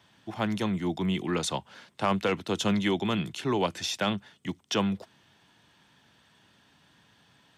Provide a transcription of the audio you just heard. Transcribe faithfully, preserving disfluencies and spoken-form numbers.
환경 요금이 올라서 다음 달부터 전기요금은 킬로와트 시당 육 점 구